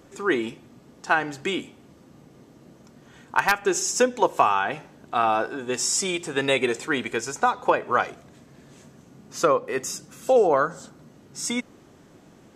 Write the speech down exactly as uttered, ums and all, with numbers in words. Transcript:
three times b. I have to simplify uh, this c to the negative three because it's not quite right. So it's four c